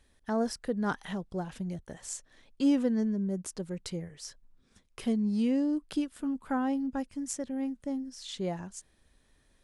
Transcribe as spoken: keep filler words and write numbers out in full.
Alice could not help laughing at this, even in the midst of her tears. "Can you keep from crying by considering things?" she asked.